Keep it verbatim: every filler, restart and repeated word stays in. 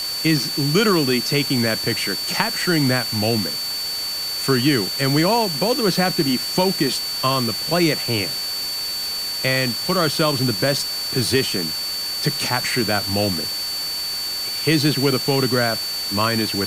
is literally taking that picture, capturing that moment for you. And we all, both of us have to be focused on the play at hand and put ourselves in the best position to capture that moment. His is with a photograph, mine is with